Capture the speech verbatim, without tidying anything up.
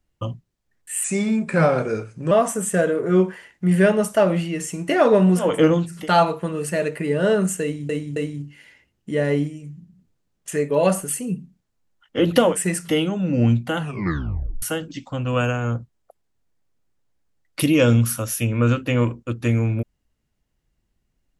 Sim, cara. Nossa senhora, eu, eu- me veio a nostalgia, assim. Tem alguma música Não, que eu você não tenho. escutava quando você era criança e, e, e aí você gosta, assim? Então, Que você escuta? tenho muita lembrança de quando eu era criança, assim, mas eu tenho, eu tenho